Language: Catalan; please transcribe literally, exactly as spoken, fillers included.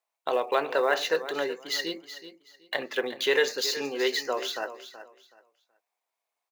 a la planta baixa d'un edifici entre mitgeres de cinc nivells d'alçat.